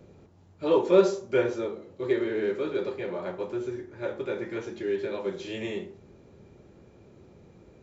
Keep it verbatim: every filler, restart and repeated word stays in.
Hello, first there's a okay wait wait wait first we're talking about hypothesis hypothetical situation of a genie